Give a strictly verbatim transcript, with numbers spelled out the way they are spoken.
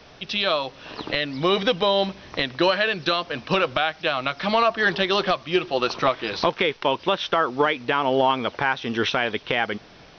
P T O and move the boom and go ahead and dump and put it back down. Now come on up here and take a look how beautiful this truck is. Okay folks, let's start right down along the passenger side of the cabin.